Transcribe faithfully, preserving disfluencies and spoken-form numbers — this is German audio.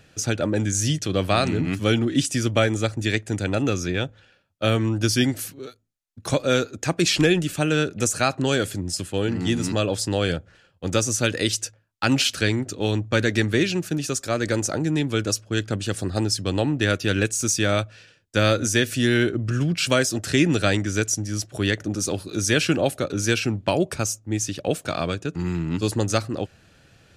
es halt am Ende sieht oder wahrnimmt, mhm. weil nur ich diese beiden Sachen direkt hintereinander sehe. Ähm, deswegen äh, tappe ich schnell in die Falle, das Rad neu erfinden zu wollen, mhm. jedes Mal aufs Neue. Und das ist halt echt anstrengend. Und bei der Gamevasion finde ich das gerade ganz angenehm, weil das Projekt habe ich ja von Hannes übernommen. Der hat ja letztes Jahr da sehr viel Blut, Schweiß und Tränen reingesetzt in dieses Projekt und ist auch sehr schön aufge- sehr schön baukastenmäßig aufgearbeitet, mhm. so dass man Sachen auch